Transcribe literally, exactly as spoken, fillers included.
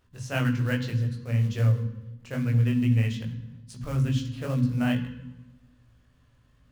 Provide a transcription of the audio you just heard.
The savage wretches, exclaimed Joe, trembling with indignation. Suppose they should kill him tonight.